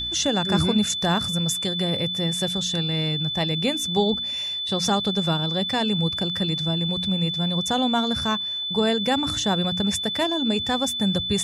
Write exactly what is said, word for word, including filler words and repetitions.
שלה, כך הוא נפתח, זה מזכיר את ספר של נטליה גינסבורג, שעושה אותו דבר על רקע אלימות כלכלית ואלימות מינית, ואני רוצה לומר לך, גואל, גם עכשיו, אם אתה מסתכל על מיטב הסטנדאפיסט,